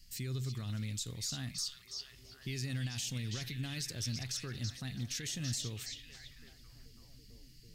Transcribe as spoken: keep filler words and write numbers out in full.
field of agronomy and soil science. He is internationally recognized as an expert in plant nutrition and soil